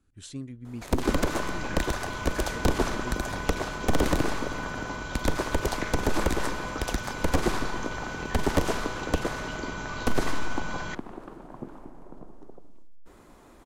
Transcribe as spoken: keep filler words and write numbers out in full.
You seem to be making it